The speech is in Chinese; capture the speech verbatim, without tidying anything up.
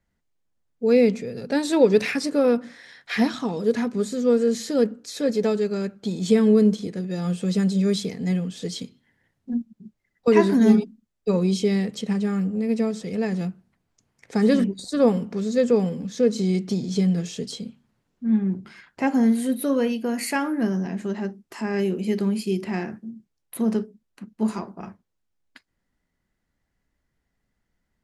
我也觉得，但是我觉得他这个还好，就他不是说是涉涉及到这个底线问题的，比方说像金秀贤那种事情，嗯，或者是说他可能有一些其他像那个叫谁来着，反正就是不是这种不是这种涉及底线的事情。嗯，他可能是作为一个商人来说，他他有一些东西他做的不不好吧。